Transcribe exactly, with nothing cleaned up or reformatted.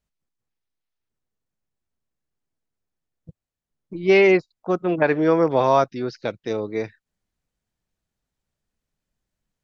ये इसको तुम गर्मियों में बहुत यूज करते होगे।